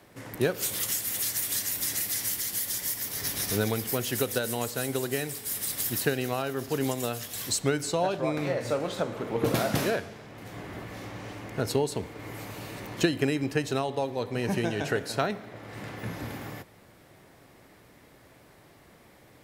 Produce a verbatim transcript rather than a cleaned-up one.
Yep. And then when, once you've got that nice angle again, you turn him over and put him on the, the smooth side. That's right, and yeah, so we'll just have a quick look at that. Yeah. That's awesome. Gee, you can even teach an old dog like me a few new tricks, hey?